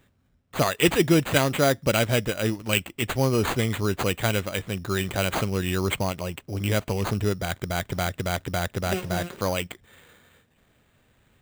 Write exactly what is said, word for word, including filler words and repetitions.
Sorry, it's a good soundtrack, but I've had to, I, like, it's one of those things where it's, like, kind of, I think, Green, kind of similar to your response, like, when you have to listen to it back to back to back to back to back to back to back for, like,